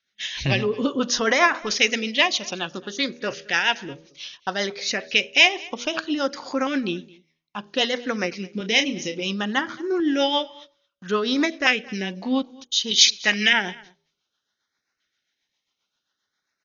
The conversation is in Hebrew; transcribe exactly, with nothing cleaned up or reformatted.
אבל הוא, הוא צורח, הוא עושה איזה מין רעש, אז אנחנו חושבים, טוב, כאב לו. אבל כשהכאב הופך להיות כרוני, הכלב לומד להתמודד עם זה, ואם אנחנו לא רואים את ההתנהגות שהשתנה,